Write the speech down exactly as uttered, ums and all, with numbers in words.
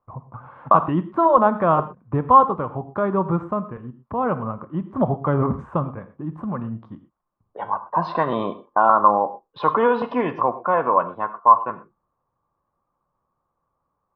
だっていつもなんかデパートとか北海道物産展いっぱいあるもん。なんかいつも北海道物産展でいつも人気。いや、まあ確かに、あの、食料自給率北海道はにひゃくパーセント